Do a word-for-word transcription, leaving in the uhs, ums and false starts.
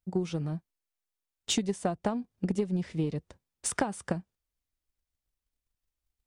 Гужина. Чудеса там, где в них верят. Сказка.